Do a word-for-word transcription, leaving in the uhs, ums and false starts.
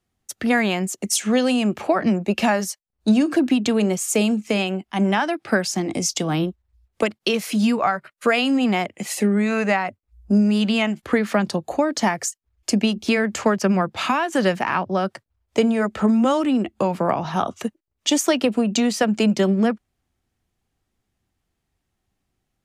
experience, it's really important because you could be doing the same thing another person is doing, but if you are framing it through that median prefrontal cortex to be geared towards a more positive outlook, then you're promoting overall health. Just like if we do something deliberately